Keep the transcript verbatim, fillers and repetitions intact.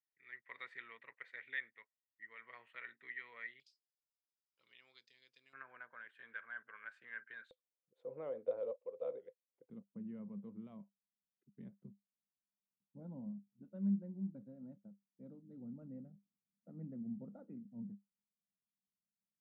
No importa si el otro P C es lento, igual vas a usar el tuyo ahí. Lo mínimo que tiene que tener una buena conexión a internet, pero aún así me pienso. Eso es una ventaja de los portátiles, que te los puedes llevar para todos lados. ¿Qué piensas tú? Bueno, yo también tengo un P C de mesa, pero de igual manera también tengo un portátil, aunque